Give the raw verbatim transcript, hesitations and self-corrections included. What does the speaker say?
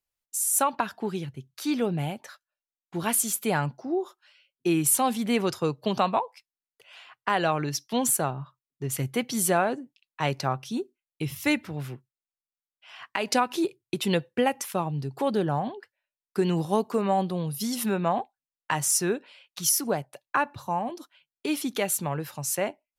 sans parcourir des kilomètres pour assister à un cours et sans vider votre compte en banque? Alors le sponsor de cet épisode, italki, est fait pour vous. italki est une plateforme de cours de langue que nous recommandons vivement à ceux qui souhaitent apprendre efficacement le français